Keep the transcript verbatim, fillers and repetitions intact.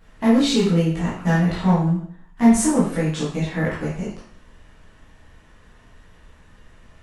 I wish you'd leave that gun at home. I'm so afraid you'll get hurt with it.